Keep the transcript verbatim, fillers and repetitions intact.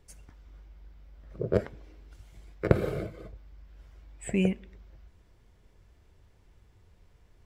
फिर